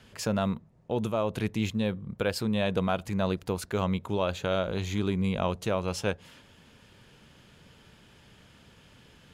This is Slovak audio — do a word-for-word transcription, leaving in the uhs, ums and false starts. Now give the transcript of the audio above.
Ak sa nám o dva, o tri týždne presunie aj do Martina Liptovského, Mikuláša, Žiliny a odtiaľ zase